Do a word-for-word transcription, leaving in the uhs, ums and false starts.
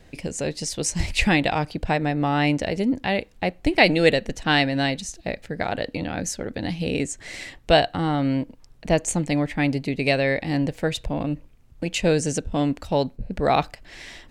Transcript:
because I just was like trying to occupy my mind. I didn't, I, I think I knew it at the time and I just, I forgot it. You know, I was sort of in a haze, but um, that's something we're trying to do together. And the first poem we chose is a poem called Pibroch,